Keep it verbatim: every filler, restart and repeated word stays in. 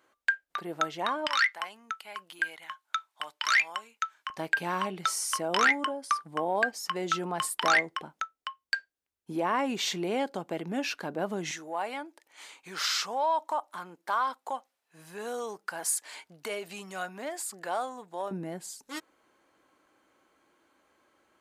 Privažiavo tankią girią, o toj takelis siauras, vos vežimas telpa. Jei iš lėto per mišką bevažiuojant, iššoko ant tako vilkas devyniomis galvomis.